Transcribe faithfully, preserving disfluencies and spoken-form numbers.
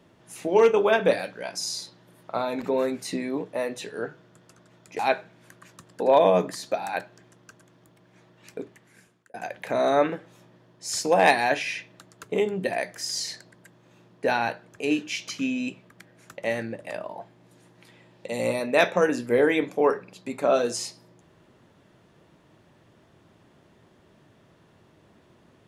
For the web address, I'm going to enter blogspot dot com slash index dot H T M L. And that part is very important because